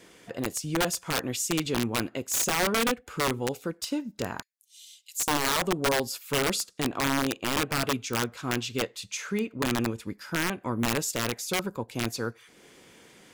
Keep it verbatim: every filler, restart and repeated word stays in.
and its U S partner Seagen won accelerated approval for Tivdak. It's now the world's first and only antibody-drug conjugate to treat women with recurrent or metastatic cervical cancer